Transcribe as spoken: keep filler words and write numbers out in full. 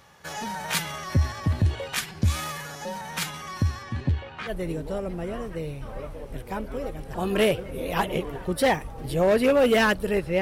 Ya te digo, todos los mayores de, del campo y de Cantabria. Hombre, eh, eh, escucha, yo llevo ya trece años.